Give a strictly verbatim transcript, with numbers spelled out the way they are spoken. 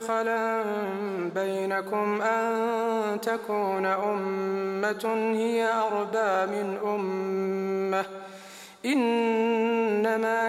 مثلا بينكم أن تكون أمة هي أربى من أمة إنما